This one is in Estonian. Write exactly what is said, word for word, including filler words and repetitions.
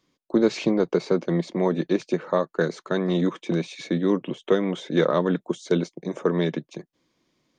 Kuidas hindate seda, mismoodi Eesti H K S C A N-i juhtide sisejuurdlus toimus ja avalikkust sellest informeeriti?